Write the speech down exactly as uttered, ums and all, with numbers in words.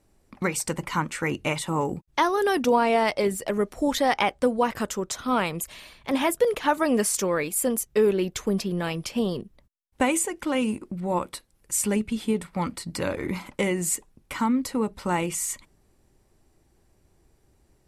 rest of the country at all. Alan O'Dwyer is a reporter at the Waikato Times and has been covering the story since early twenty nineteen. Basically, what Sleepyhead want to do is come to a place